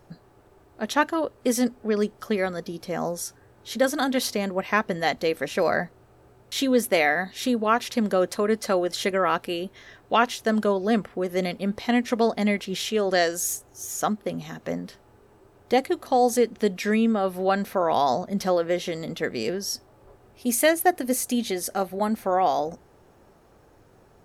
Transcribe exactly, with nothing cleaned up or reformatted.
Ochako isn't really clear on the details. She doesn't understand what happened that day for sure. She was there. She watched him go toe-to-toe with Shigaraki, watched them go limp within an impenetrable energy shield as something happened. Deku calls it the dream of One for All in television interviews. He says that the vestiges of One for All